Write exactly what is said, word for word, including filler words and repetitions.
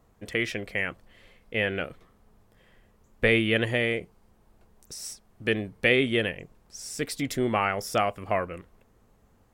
concentration camp in Baiyinhe, been Baiyinhe, sixty-two miles south of Harbin.